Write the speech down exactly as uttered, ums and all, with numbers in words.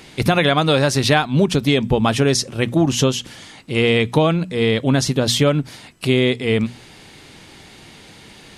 están reclamando desde hace ya mucho tiempo mayores recursos eh, con eh, una situación que... Eh,